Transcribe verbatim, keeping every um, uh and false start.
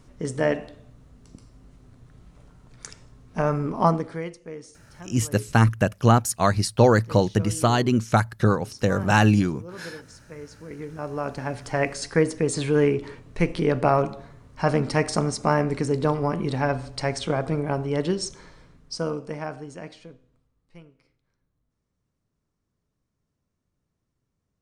is that um, on the CreateSpace is the fact that clubs are historical, the deciding factor of their value. A little bit of space where you're not allowed to have text. CreateSpace is really picky about having text on the spine because they don't want you to have text wrapping around the edges. So they have these extra pink